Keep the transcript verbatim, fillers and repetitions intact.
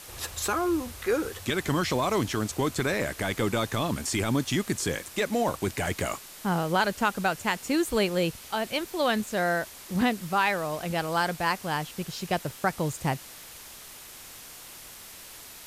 So good. Get a commercial auto insurance quote today at geico dot com and see how much you could save. Get more with Geico. Uh, a lot of talk about tattoos lately. An influencer went viral and got a lot of backlash because she got the freckles tattoo.